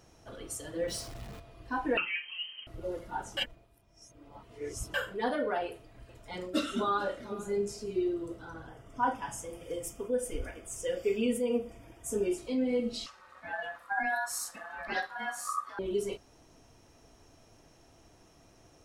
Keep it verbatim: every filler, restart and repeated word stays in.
So there's copyright really cosmic. There's another right and law that comes into uh, podcasting is publicity rights. So if you're using somebody's image, you're using